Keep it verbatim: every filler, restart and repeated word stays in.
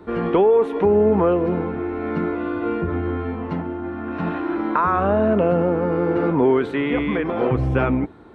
door spoel aan een muziek met Mozambique.